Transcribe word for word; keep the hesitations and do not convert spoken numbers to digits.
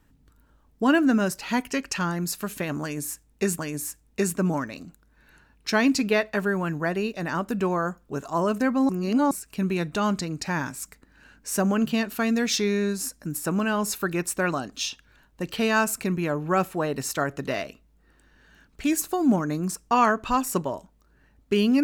One of the most hectic times for families is, is the morning. Trying to get everyone ready and out the door with all of their belongings can be a daunting task. Someone can't find their shoes and someone else forgets their lunch. The chaos can be a rough way to start the day. Peaceful mornings are possible. Being in